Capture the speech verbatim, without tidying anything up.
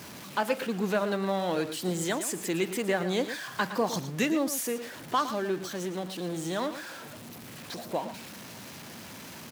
avec le gouvernement tunisien, c'était l'été dernier, accord dénoncé par le président tunisien. Pourquoi ?